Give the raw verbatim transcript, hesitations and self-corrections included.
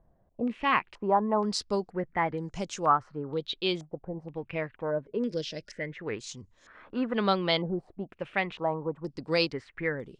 In fact, the unknown spoke with that impetuosity which is the principal character of English accentuation, even among men who speak the French language with the greatest purity.